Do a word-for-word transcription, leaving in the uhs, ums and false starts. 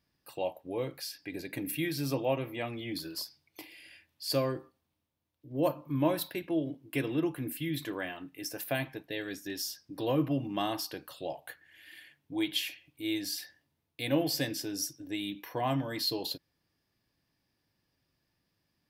clock works because it confuses a lot of young users. So what most people get a little confused around is the fact that there is this global master clock, which is in all senses the primary source of